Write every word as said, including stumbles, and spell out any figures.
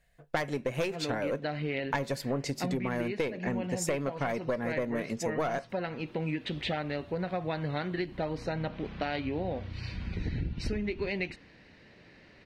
badly behaved child. I just wanted to do my own thing, and the same applied when I then went into work. Pa lang itong YouTube channel ko, naka one hundred thousand na po tayo. So hindi ko in